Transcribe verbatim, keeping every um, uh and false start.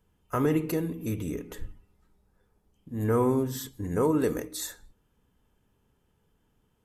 American Idiot knows no limits.